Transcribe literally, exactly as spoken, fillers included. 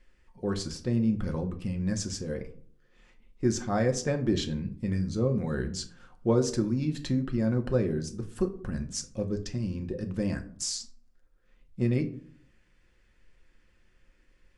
or sustaining pedal became necessary. His highest ambition, in his own words, was to leave to piano players the footprints of attained advance. In eight